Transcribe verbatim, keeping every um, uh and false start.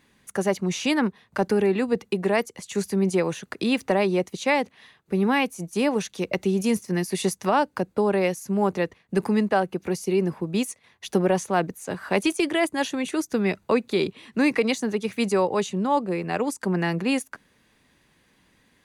сказать мужчинам, которые любят играть с чувствами девушек? И вторая ей отвечает: понимаете, девушки — это единственные существа, которые смотрят документалки про серийных убийц, чтобы расслабиться. Хотите играть с нашими чувствами? Окей. Ну и, конечно, таких видео очень много и на русском, и на английском.